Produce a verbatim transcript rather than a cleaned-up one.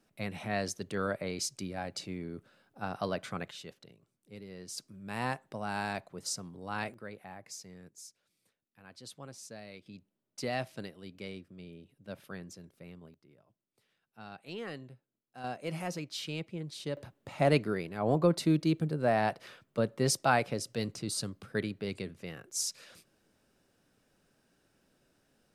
and has the Dura-Ace D I two uh, electronic shifting. It is matte black with some light gray accents. And I just want to say he definitely gave me the friends and family deal. Uh, and uh, it has a championship pedigree. Now, I won't go too deep into that, but this bike has been to some pretty big events.